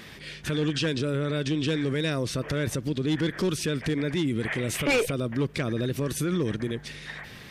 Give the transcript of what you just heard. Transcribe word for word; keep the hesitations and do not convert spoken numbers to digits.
stanno raggiungendo, raggiungendo Venaus attraverso appunto dei percorsi alternativi, perché la strada sì. è stata bloccata dalle forze dell'ordine.